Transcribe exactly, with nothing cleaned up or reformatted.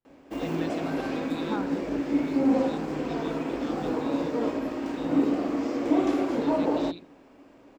इनमें से मतलब हाँ जैसे कि